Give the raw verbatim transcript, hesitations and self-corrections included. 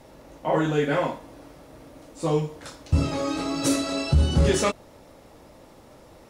already laid down. So get some.